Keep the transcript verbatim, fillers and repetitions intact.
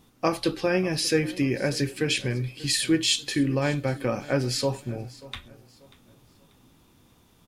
After playing as safety as a freshman, he switched to linebacker as a sophomore.